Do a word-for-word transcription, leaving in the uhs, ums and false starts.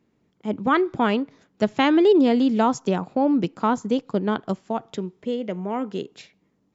at one point the family nearly lost their home because they could not afford to pay the mortgage